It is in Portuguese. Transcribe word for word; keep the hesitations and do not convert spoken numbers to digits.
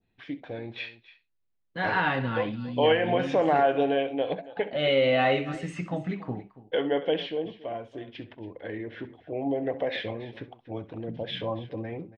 ficante. Ah, não, aí, Ou aí você. emocionado, né? Não. É, aí você se complicou. Eu me apaixono fácil, aí, tipo, aí eu fico com uma, eu me apaixono, fico com outra, eu me apaixono também.